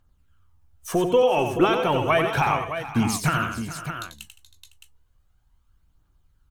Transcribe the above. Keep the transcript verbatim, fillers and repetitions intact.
Photo of black and white cow dey stand.